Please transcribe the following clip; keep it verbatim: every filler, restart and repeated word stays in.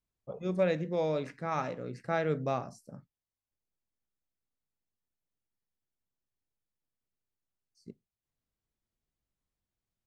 Io farei tipo il Cairo, il Cairo e basta. Sì.